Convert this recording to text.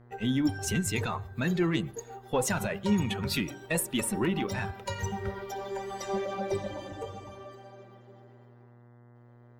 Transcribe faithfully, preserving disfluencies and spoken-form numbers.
A U 闲斜杠 Mandarin 或下载应用程序 S B S Radio App。